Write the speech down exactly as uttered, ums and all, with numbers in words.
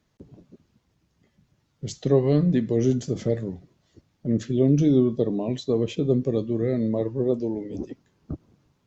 Es troba en dipòsits de ferro, en filons hidrotermals de baixa temperatura en marbre dolomític.